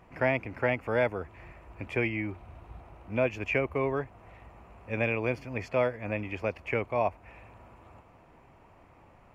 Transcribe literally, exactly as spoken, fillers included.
Crank and crank forever until you nudge the choke over, and then it'll instantly start, and then you just let the choke off.